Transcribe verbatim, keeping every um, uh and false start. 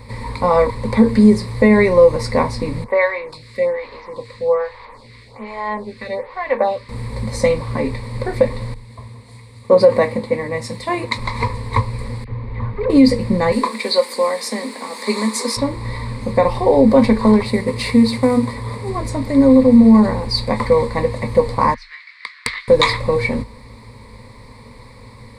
Uh, the part B is very low viscosity, very, very easy to pour, and we've got it right about to the same height. Perfect. Close up that container nice and tight. I'm going to use Ignite, which is a fluorescent uh, pigment system. We've got a whole bunch of colors here to choose from. I want something a little more uh, spectral, kind of ectoplasmic for this potion.